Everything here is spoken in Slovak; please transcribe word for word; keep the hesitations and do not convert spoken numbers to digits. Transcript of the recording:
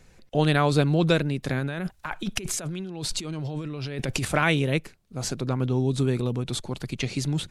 On je naozaj moderný tréner a i keď sa v minulosti o ňom hovorilo, že je taký frajírek, zase to dáme do úvodzoviek, lebo je to skôr taký čechizmus,